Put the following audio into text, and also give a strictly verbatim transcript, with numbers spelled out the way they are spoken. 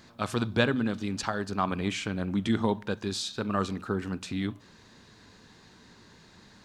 uh, for the betterment of the entire denomination. And we do hope that this seminar is an encouragement to you.